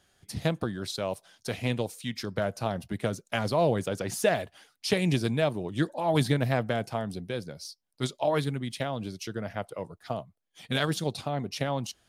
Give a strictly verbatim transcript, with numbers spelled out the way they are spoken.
temper yourself to handle future bad times, because as always, as I said, change is inevitable. You're always going to have bad times in business. There's always going to be challenges that you're going to have to overcome. And every single time a challenge